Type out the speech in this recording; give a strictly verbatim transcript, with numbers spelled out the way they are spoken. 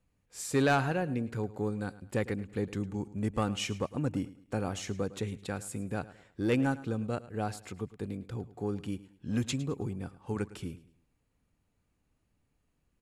ꯁꯤꯂꯥꯍꯥꯔꯥ ꯅꯤꯡꯊꯧꯀꯣꯜꯅ ꯗꯦꯛꯀꯥꯟ ꯄ꯭ꯂꯦꯇꯨꯕꯨ ꯅꯤꯄꯥꯟ ꯁꯨꯕ ꯑꯃꯗꯤ ꯇꯔꯥ ꯁꯨꯕ ꯆꯍꯤꯆꯥꯁꯤꯡꯗ ꯂꯩꯉꯥꯛꯂꯝꯕ ꯔꯥꯁꯇ꯭ꯔꯒꯨꯞꯇ ꯅꯤꯡꯊꯧꯀꯣꯜꯒꯤ ꯂꯨꯆꯤꯡꯕ ꯑꯣꯏꯅ ꯍꯧꯔꯛꯈꯤ꯫